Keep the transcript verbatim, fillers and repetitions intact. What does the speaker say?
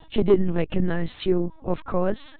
She didn't recognize you, of course.